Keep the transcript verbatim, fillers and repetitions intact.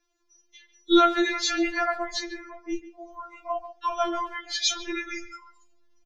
La Federación Italiana considera lo mismo como toda la organización del evento.